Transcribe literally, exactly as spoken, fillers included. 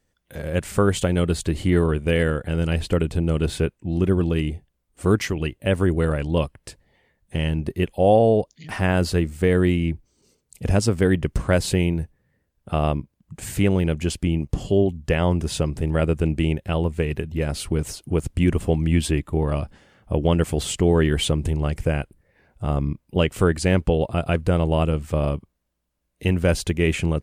at first I noticed it here or there, and then I started to notice it literally, virtually everywhere I looked. And it all has a very, it has a very depressing um, feeling of just being pulled down to something rather than being elevated. Yes, with with beautiful music or a, a wonderful story or something like that. Um, like for example, I, I've done a lot of uh, investigation, let